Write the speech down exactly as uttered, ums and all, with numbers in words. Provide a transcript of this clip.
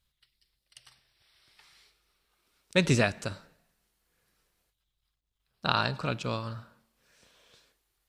ventisette. Ah, è ancora giovane.